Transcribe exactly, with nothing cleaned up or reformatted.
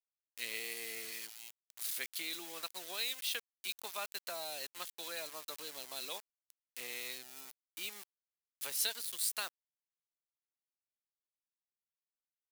וכאילו אנחנו רואים שהיא קובעת את, ה, את מה שקורה, על מה מדברים, על מה לא. אם וייסריס הוא סתם